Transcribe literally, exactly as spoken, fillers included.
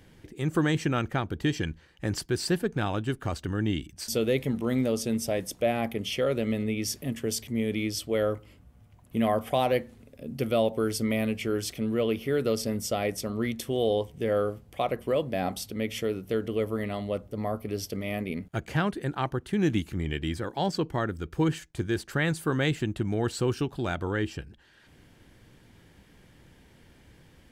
information on competition, and specific knowledge of customer needs. So they can bring those insights back and share them in these interest communities where, you know, our product developers and managers can really hear those insights and retool their product roadmaps to make sure that they're delivering on what the market is demanding. Account and opportunity communities are also part of the push to this transformation to more social collaboration.